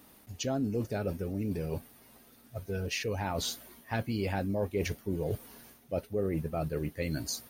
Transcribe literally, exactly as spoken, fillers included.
John looked out of the window of the show house, happy he had mortgage approval, but worried about the repayments.